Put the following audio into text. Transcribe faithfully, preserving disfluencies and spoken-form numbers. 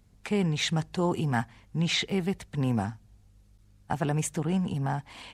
כן, נשמתו, אמא, נשאבת פנימה. אבל המסתורין, אמא,